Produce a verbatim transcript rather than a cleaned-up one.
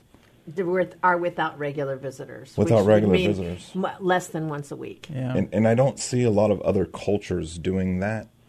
are without regular visitors. Without regular visitors. Less than once a week. Yeah. And, and I don't see a lot of other cultures doing that.